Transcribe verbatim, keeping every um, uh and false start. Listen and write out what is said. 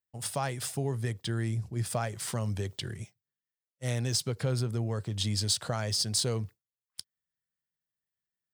don't fight for victory. We fight from victory. And it's because of the work of Jesus Christ. And so